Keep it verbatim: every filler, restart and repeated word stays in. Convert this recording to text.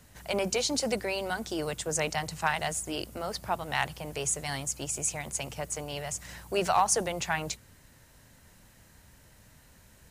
In addition to the green monkey, which was identified as the most problematic invasive alien species here in Saint Kitts and Nevis, we've also been trying to